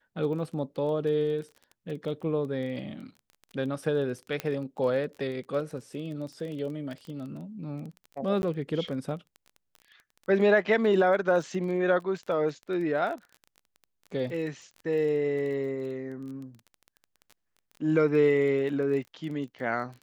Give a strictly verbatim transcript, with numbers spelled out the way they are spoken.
algunos motores, el cálculo de, de no sé, de despeje de un cohete, cosas así, no sé, yo me imagino, ¿no? No, no es lo que quiero pensar. Pues mira que a mí la verdad sí me hubiera gustado estudiar. ¿Qué? Este, lo de, lo de química.